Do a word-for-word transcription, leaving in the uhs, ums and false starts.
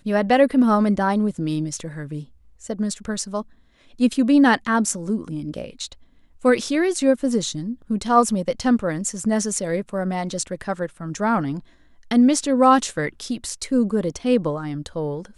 "You had better come home and dine with me, Mister Hervey," said Mister Percival, "if you be not absolutely engaged. For here is your physician, who tells me that temperance is necessary for a man just recovered from drowning, and Mister Rochfort keeps too good a table, I am told,